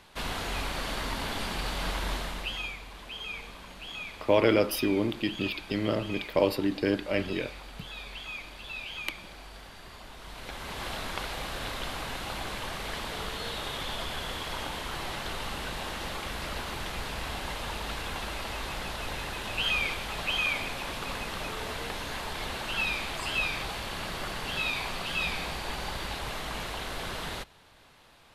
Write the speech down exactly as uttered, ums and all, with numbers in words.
Korrelation geht nicht immer mit Kausalität einher.